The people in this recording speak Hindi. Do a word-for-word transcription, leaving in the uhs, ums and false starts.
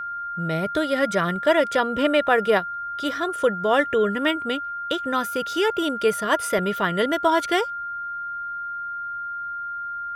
मैं तो यह जानकर अचंभे में पड़ गया कि हम फुटबॉल टूर्नामेंट में एक नौसिखिया टीम के साथ सेमीफ़ाइनल में पहुँच गए।